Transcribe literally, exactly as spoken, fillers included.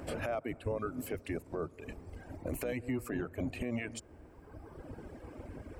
a happy two hundred fiftieth birthday, and thank you for your continued